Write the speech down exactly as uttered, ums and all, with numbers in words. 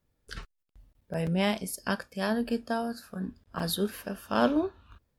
Bei mir ist acht Jahre gedauert von Asylverfahren.